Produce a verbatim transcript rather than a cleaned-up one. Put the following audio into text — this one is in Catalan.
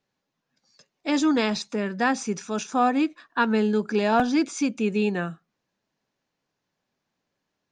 És un èster d'àcid fosfòric amb el nucleòsid citidina.